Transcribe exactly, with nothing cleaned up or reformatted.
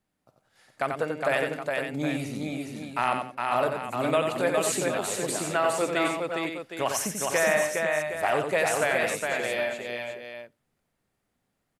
kam ten ten, ten míří, a, ale vnímal bych to jako signál, signál pro ty klasické, velké scény,